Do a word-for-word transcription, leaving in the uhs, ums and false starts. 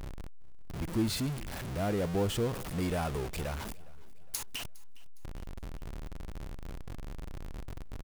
Thikũ ici ndarĩa mboco nĩ irathũkĩra.